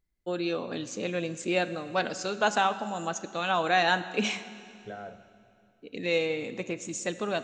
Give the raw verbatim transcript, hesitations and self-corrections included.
purgatorio, el cielo, el infierno. Bueno, eso es basado como más que todo en la obra de Dante, Claro. de, de que existe el purgatorio